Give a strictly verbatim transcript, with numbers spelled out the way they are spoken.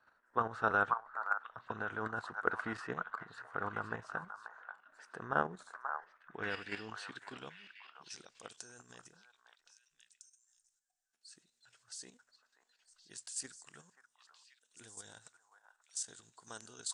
Vamos a dar, a ponerle una superficie como si fuera una mesa. Este mouse, voy a abrir un círculo desde la parte del medio. Sí, algo así. Y este círculo le voy a hacer un comando de